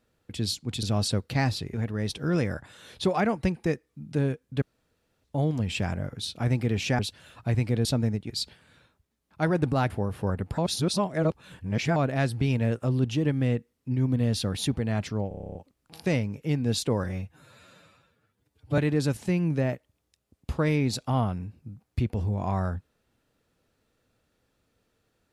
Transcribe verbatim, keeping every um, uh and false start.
which is which is also Cassie, who had raised earlier. So I don't think that the, the only shadows. I think it is shadows. I think it is something that you. I read the Black for for it as being a, a legitimate numinous or supernatural thing in the story, but it is a thing that preys on people who are